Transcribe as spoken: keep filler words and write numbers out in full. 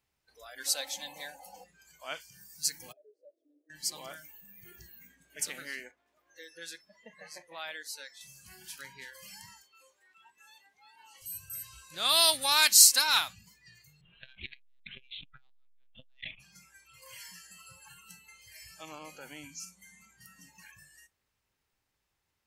glider section in here. What? There's a glider section in here somewhere. What? I so can't hear you. There, there's, a, there's a glider section. It's right here. No, watch! Stop! I don't know what that means.